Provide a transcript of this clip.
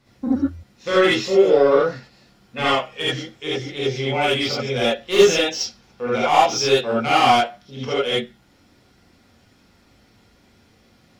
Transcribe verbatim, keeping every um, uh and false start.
thirty-four. Now, if, if, if you want to do something that isn't, or the opposite, or not, you put a